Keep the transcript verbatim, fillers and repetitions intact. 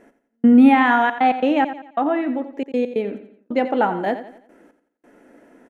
Nja, jag har ju bott i, bodde jag på landet.